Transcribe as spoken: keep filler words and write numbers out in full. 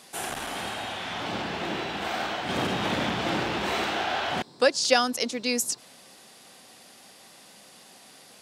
Butch Jones introduced